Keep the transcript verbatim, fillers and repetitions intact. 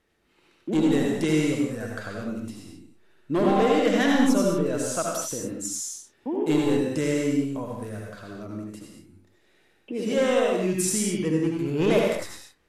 in the day of their calamity, nor laid hands on their substance in the day of their calamity. Here you see the neglect